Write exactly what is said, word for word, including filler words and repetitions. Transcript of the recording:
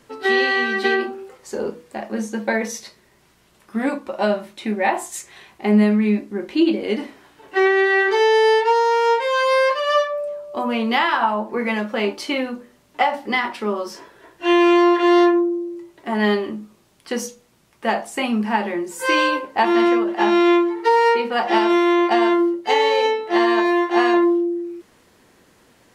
G, G. So that was the first group of two rests, and then we repeated. Only now we're gonna play two F naturals, and then just that same pattern. C, F natural, F, B flat, F, F, A, F, F.